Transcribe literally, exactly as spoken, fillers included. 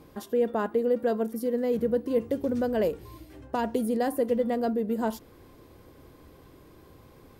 രാഷ്ട്രീയ പാർട്ടികളിൽ പ്രവർത്തിച്ചിരുന്ന ഇരുപത്തിയെട്ട് കുടുംബങ്ങളെ പാർട്ടി ജില്ലാ സെക്രട്ടറി അംഗം ബിബി ഹർഷ